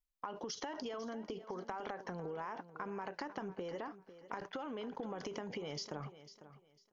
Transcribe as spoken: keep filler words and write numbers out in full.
Al costat hi ha un antic portal rectangular emmarcat en pedra, actualment convertit en finestra.